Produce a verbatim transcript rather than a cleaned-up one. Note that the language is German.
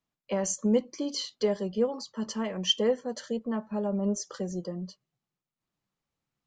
Er ist Mitglied der Regierungspartei und stellvertretender Parlamentspräsident.